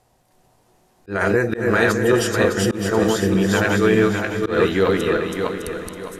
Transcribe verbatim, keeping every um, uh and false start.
La red de maestros es un seminario de yoga.